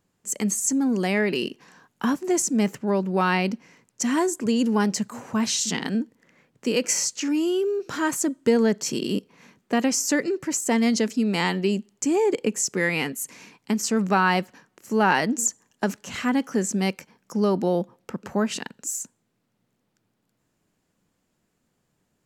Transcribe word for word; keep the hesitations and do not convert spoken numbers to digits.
And similarity of this myth worldwide does lead one to question the extreme possibility that a certain percentage of humanity did experience and survive floods of cataclysmic global proportions.